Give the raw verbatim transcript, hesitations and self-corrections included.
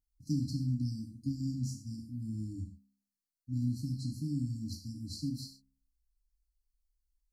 thinking about beans that were manufactured for use that were substituted